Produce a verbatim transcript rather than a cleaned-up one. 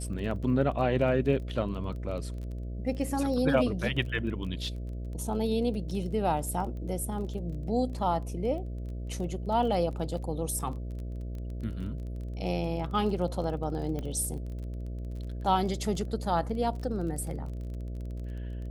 aslında. Ya bunları ayrı ayrı planlamak lazım. Peki sana Mesela Kuzey yeni bir Avrupa'ya gi- gidilebilir bunun için. sana yeni bir girdi versem, desem ki bu tatili çocuklarla yapacak olursam Hı hı. eee, hangi rotaları bana önerirsin? Daha önce çocuklu tatil yaptın mı mesela?